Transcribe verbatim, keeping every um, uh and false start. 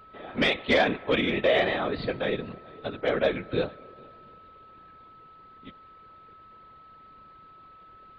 മേയ്ക്കാൻ ഒരു ഇടയനെ ആവശ്യമുണ്ടായിരുന്നു. അതിപ്പോ എവിടെ കിട്ടുക?